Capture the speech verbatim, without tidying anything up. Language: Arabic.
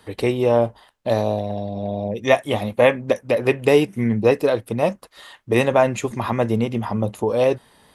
أمريكية. آه لا يعني فاهم، ده, ده, ده بداية، من بداية الألفينات بدينا بقى نشوف محمد هنيدي، محمد فؤاد.